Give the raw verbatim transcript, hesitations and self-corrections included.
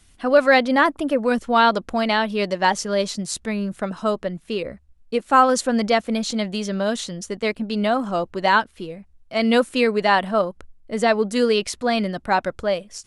However, I do not think it worthwhile to point out here the vacillations springing from hope and fear. It follows from the definition of these emotions that there can be no hope without fear, and no fear without hope, as I will duly explain in the proper place.